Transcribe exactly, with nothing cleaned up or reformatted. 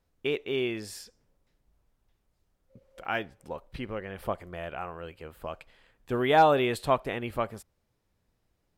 it is. I look, people are getting fucking mad. I don't really give a fuck. The reality is, talk to any fucking